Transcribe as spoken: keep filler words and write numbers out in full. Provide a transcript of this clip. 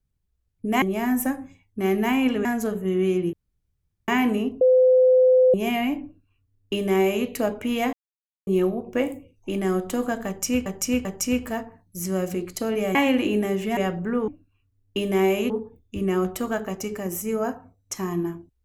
Nyanza na Nile vyanzo viwili, yaani yenyewe inaitwa pia nyeupe inayotoka katika, katika, katika ziwa Victoria. Nile ina vyanzo vya blue inayotoka katika ziwa Tana.